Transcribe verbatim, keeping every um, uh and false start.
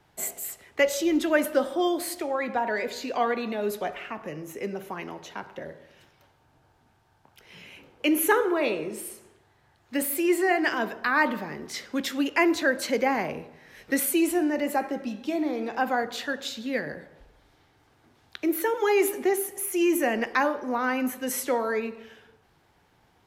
that she enjoys the whole story better if she already knows what happens in the final chapter. In some ways, the season of Advent, which we enter today, the season that is at the beginning of our church year, in some ways, this season outlines the story